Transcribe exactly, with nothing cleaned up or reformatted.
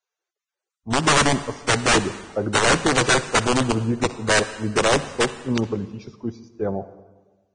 Мы говорим о свободе. Так давайте уважать свободу других государств, выбирать собственную политическую систему.